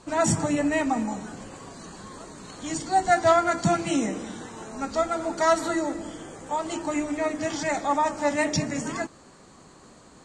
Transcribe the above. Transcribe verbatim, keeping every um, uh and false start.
Nas koje nemamo. Izgleda da ona to nije. Na to nam ukazuju oni koji u njoj drže ovakve reči bez ikakve